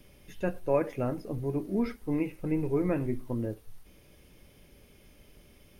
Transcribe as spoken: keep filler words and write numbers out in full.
Stadt Deutschlands und wurde ursprünglich von den Römern gegründet.